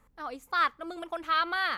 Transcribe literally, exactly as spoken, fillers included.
เอาไอ้สัตว์แล้วมึงเป็นคนทำอ่ะ